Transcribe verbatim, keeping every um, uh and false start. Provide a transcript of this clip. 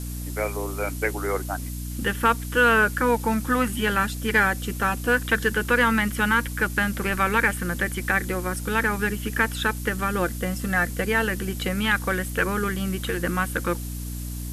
nivelul întregului organism. De fapt, ca o concluzie la știrea citată, cercetătorii au menționat că pentru evaluarea sănătății cardiovasculare au verificat șapte valori: tensiunea arterială, glicemia, colesterolul, indicele de masă corporală